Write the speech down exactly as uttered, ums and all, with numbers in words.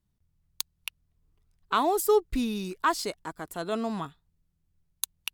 Ahosuo pii ahyɛ akatadɔ no ma.